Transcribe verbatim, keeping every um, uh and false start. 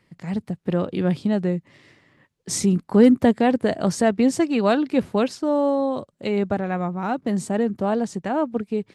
cartas, pero imagínate, cincuenta cartas. O sea, piensa que igual que esfuerzo eh, para la mamá pensar en todas las etapas, porque